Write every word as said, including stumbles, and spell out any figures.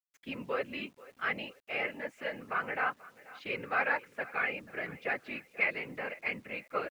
Kimberly आनी एर्नसन वांगडा शेनवाराक सकाळीं ब्रंचाची कॅलेंडर एंट्री कर